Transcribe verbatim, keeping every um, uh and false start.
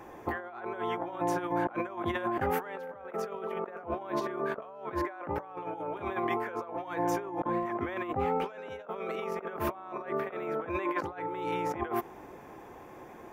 Girl, I know you want to. I know your friends probably told you that I want you. I always got a problem with women because I want to. Many, plenty of them easy to find like pennies, but niggas like me easy to find.